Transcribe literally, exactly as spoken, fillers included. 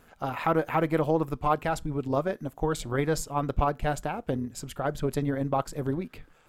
uh, how to how to get a hold of the podcast, we would love it. And of course, rate us on the podcast app and subscribe so it's in your inbox every week.